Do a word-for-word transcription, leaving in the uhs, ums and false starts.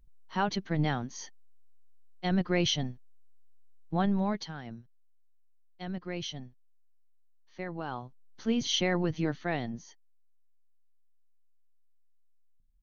How to pronounce emigration. One more time. Emigration. Farewell, please share with your friends.